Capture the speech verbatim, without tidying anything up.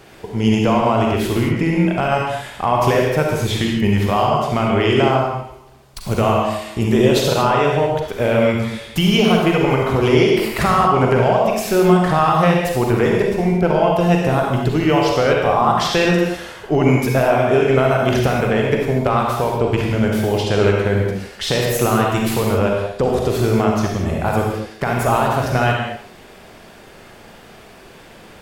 meine damalige Freundin äh, angeklebt hat. Das ist heute meine Frau, Manuela, die da in der ersten Reihe hockt. Ähm, die hat wiederum einen Kollegen gehabt, der eine Beratungsfirma hatte, der den Wendepunkt beraten hat. Der hat mich drei Jahre später angestellt und äh, irgendwann hat mich dann der Wendepunkt angefragt, ob ich mir nicht vorstellen könnte, Geschäftsleitung von einer Tochterfirma zu übernehmen. Also ganz einfach, nein.